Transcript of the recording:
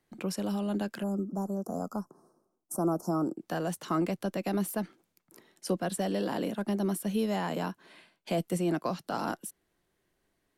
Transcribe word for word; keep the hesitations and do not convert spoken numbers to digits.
Drusilla Hollander Grönbergiltä, joka sanoi, että he on tällaista hanketta tekemässä Supercellillä, eli rakentamassa hiveä, ja he etti siinä kohtaa